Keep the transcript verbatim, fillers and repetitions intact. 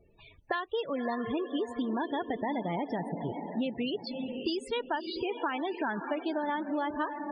ताकि उल्लंघन की सीमा का पता लगाया जा सके। ये ब्रीच तीसरे पक्ष के फाइनल ट्रांसफर के दौरान हुआ था,